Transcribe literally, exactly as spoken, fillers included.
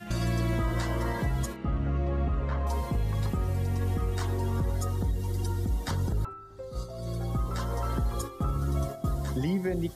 Liebe in die